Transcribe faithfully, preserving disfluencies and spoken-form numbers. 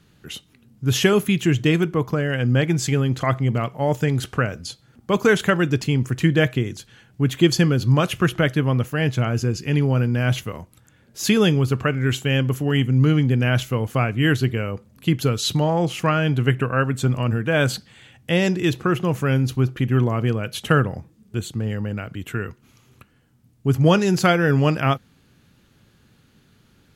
The show features David Beauclair and Megan Sealing talking about all things Preds. Beauclair's covered the team for two decades, which gives him as much perspective on the franchise as anyone in Nashville. Sealing was a Predators fan before even moving to Nashville five years ago, keeps a small shrine to Victor Arvidsson on her desk, and is personal friends with Peter Laviolette's turtle. This may or may not be true. With one insider and one out...